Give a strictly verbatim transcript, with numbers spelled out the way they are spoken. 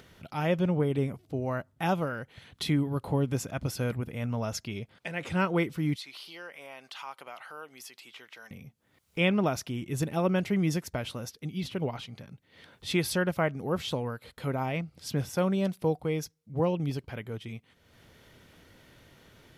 I have been waiting forever to record this episode with Anne Mileski, and I cannot wait for you to hear Anne talk about her music teacher journey. Anne Mileski is an elementary music specialist in Eastern Washington. She is certified in Orff Schulwerk, Kodály, Smithsonian Folkways, World Music Pedagogy,